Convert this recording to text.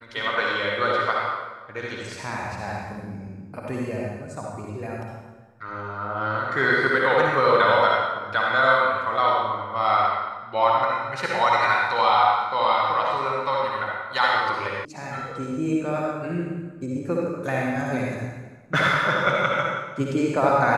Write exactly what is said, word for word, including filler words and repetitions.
เกมอัปเดตเยียร์ด้วยใช่ปะไม่ได้ติดใช่ใช่เป็นอัปเดตเมื่อสองปีที่แล้วอ่าคือคือเป็นโอเพนเวิลด์แต่ว่าแบบผมจำได้ว่าเขาเล่าว่าบอสมันไม่ใช่บอสอีกนะตัวตัวผู้ต่อสู้เริ่มต้นอย่างแบบยากสุดเลยใช่กีกี้ก็อืมกีกี้ก็แรงมากเลยนะกีกี้ก็ตาย